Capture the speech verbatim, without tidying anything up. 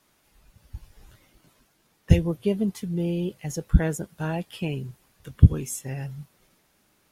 "They were given to me as a present by a king," the boy said.